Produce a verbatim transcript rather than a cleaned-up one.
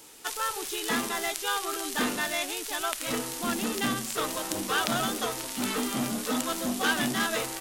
Muchilanga le echó burundanga, le hincha los pies, monina, songo tumba borondón, songo tumba Bernabé.